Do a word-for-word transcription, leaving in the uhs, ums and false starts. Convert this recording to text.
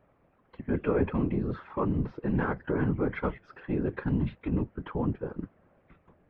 Die Bedeutung dieses Fonds in der aktuellen Wirtschaftskrise kann nicht genug betont werden.